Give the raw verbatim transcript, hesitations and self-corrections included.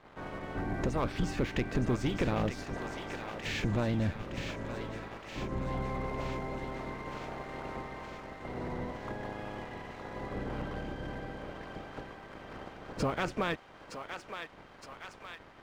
Das war fies versteckt hinter Seegras. Schweine. So, erstmal. So, erstmal. So, erstmal.